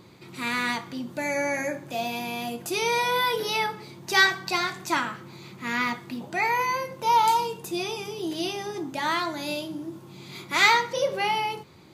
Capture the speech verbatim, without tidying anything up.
Happy birthday to you, cha-cha-cha. Happy birthday to you, darling. Happy birthday.